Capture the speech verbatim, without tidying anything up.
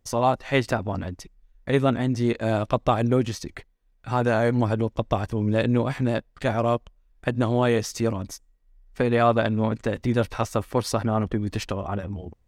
اتصالات حيل تعبان عندي. أيضا عندي قطاع اللوجستيك، هذا واحد من قطاعاتهم، لأنه إحنا كعراق عندنا هواية استيراد، فلهذا إنه أنت تقدر تحصل فرصة هنا وتبي تشتغل على الموضوع.